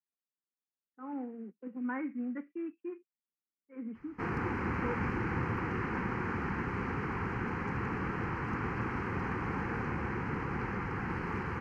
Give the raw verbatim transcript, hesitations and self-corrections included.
Então, coisa mais linda que que existe no